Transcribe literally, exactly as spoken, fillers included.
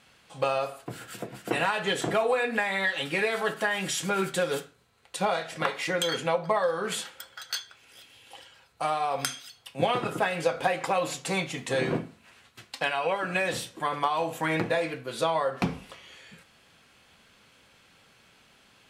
buff, and I just go in there and get everything smooth to the touch, make sure there's no burrs. Um, one of the things I pay close attention to, and I learned this from my old friend David Bazard,